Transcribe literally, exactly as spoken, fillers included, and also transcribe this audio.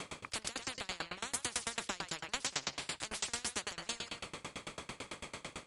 conducted by a master certified technician, ensures that the vehicle